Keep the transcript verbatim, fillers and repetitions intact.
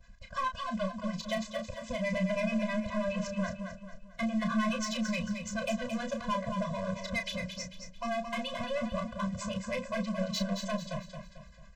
Compatible was just just considered a very meritorious work, and in the highest degree, so if it was a part of the whole Scriptures, or of any other book on sacred or devotional subject.